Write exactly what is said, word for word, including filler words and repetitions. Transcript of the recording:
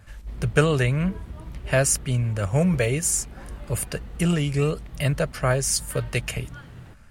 The building has been the home base of the illegal enterprise for decades.